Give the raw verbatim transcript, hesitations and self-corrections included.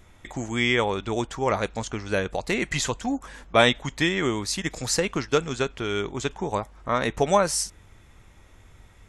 découvrir de retour la réponse que je vous avais apportée, et puis surtout bah, écouter aussi les conseils que je donne aux autres, aux autres coureurs. Hein. Et pour moi,